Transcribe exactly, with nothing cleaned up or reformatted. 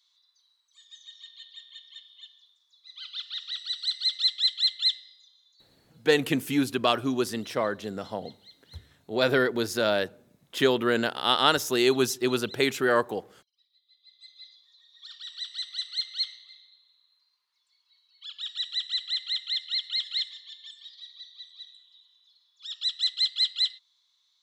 been confused about who was in charge in the home, whether it was uh, children. Honestly, it was it was a patriarchal.